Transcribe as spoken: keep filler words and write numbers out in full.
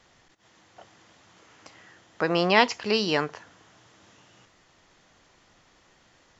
поменять клиент